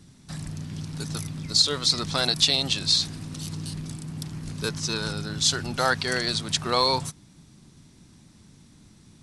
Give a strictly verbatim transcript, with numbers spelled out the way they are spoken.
that the, the surface of the planet changes, that uh, there are certain dark areas which grow,